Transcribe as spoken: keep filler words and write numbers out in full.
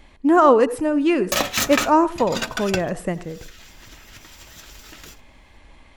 No, it's no use. It's awful, Kolya assented.